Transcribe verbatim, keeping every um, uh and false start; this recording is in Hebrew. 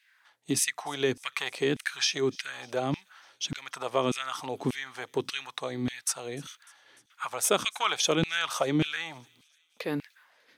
יש סיכוי לפקקת, קרישיות דם, שגם את הדבר הזה אנחנו עוקבים ופותרים אותו אם צריך, אבל סך הכל אפשר לנהל חיים מלאים. כן.